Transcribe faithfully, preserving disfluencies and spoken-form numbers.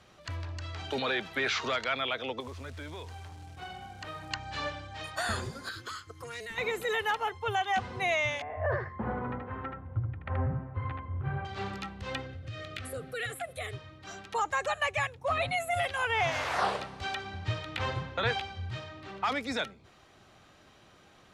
তোমার এই বেসুরা গান এলাকা লোককে শুনাই তুইব কই না গেছিলেন আমার পোলারে আপনি চুপ করে আছেন কেন কথা কর না কেন কই নিছিলেন ওরে আরে আমি কি জানি